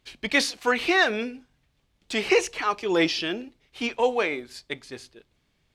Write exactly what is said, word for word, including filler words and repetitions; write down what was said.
Because for him, to his calculation, he always existed.